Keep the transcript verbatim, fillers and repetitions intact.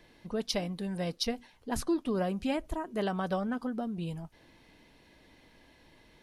Cinquecento invece la scultura in pietra della Madonna col Bambino.